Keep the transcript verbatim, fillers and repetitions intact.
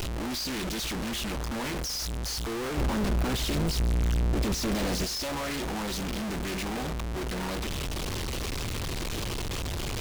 we see a distribution of points scored on the questions. We can see that as a summary or as an individual. We can look at